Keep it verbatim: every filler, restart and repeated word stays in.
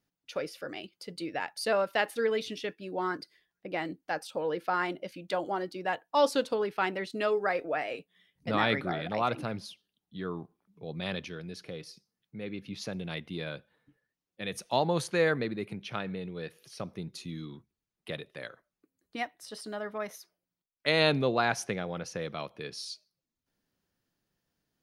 choice for me to do that. So if that's the relationship you want, again, that's totally fine. If you don't want to do that, also totally fine. There's no right way. No, I agree. Regard, and a I lot think. of times your well, manager in this case, maybe if you send an idea and it's almost there, maybe they can chime in with something to get it there. Yep. It's just another voice. And the last thing I want to say about this,